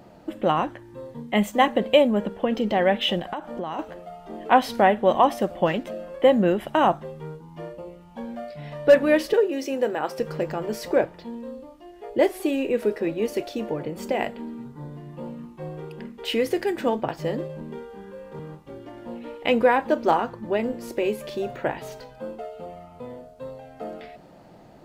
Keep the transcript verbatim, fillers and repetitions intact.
block and snap it in with the pointing direction up block, our sprite will also point, then move up. But we are still using the mouse to click on the script. Let's see if we could use the keyboard instead. Choose the control button and grab the block when space key pressed.